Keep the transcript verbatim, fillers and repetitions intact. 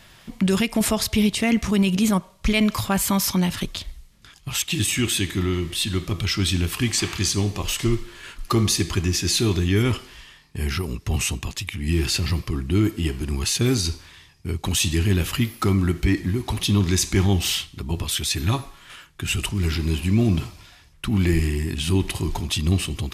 de réconfort spirituel pour une église en pleine croissance en Afrique? Alors, ce qui est sûr, c'est que le, si le pape a choisi l'Afrique, c'est précisément parce que, comme ses prédécesseurs d'ailleurs, on pense en particulier à Saint Jean-Paul deux et à Benoît seize, euh, considérer l'Afrique comme le, pays, le continent de l'espérance. D'abord parce que c'est là que se trouve la jeunesse du monde. Tous les autres continents sont en